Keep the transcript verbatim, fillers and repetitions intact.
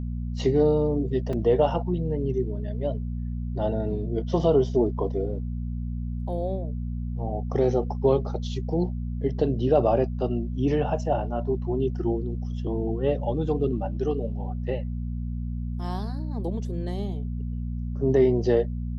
지금 일단 내가 하고 있는 일이 뭐냐면 나는 음. 웹소설을 쓰고 있거든. 어. 어 그래서 그걸 가지고 일단 네가 말했던 일을 하지 않아도 돈이 들어오는 구조에 어느 정도는 만들어 놓은 것 같아. 아 너무 좋네. 근데 인제